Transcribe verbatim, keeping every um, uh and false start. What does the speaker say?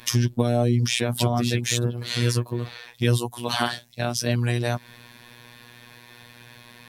çocuk bayağı iyiymiş ya falan Çok demiştim. Yaz okulu. Yaz okulu ha yaz Emre ile yap.